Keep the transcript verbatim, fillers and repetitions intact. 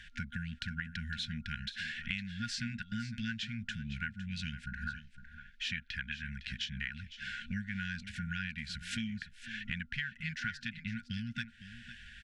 the girl to read to her sometimes, and listened unblenching to whatever was offered her. She attended in the kitchen daily, organized varieties of food, and appeared interested in all that